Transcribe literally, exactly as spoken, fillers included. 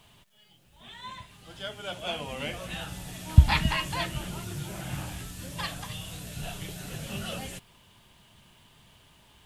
Watch out for that pedal, all right?